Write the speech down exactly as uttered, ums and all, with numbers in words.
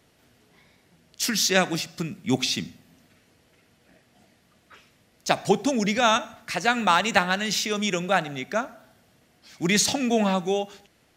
출세하고 싶은 욕심. 자, 보통 우리가 가장 많이 당하는 시험이 이런 거 아닙니까? 우리 성공하고